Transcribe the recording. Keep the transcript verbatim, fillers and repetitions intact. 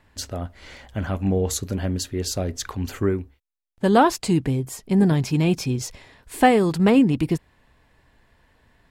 that and have more Southern Hemisphere sites come through. The last two bids in the nineteen eighties failed mainly because